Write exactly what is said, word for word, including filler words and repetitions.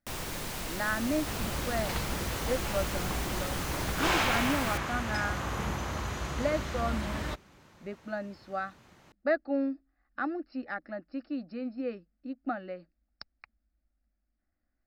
Lamesikuɛ bekplɔ̃ nuzua wakãŋa blɛsɔ́nu bekplɔ̃nisua kpɛkun amuti Atlantique ijenjie ikpãnlɛ.